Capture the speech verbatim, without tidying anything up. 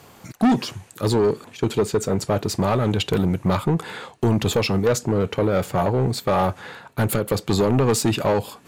Gut, also ich durfte das jetzt ein zweites Mal an der Stelle mitmachen und das war schon beim ersten Mal eine tolle Erfahrung. Es war einfach etwas Besonderes, sich auch